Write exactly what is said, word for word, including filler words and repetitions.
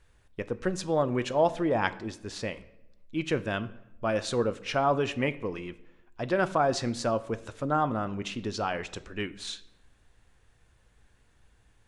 Yet the principle on which all three act is the same. Each of them, by a sort of childish make-believe, identifies himself with the phenomenon which he desires to produce.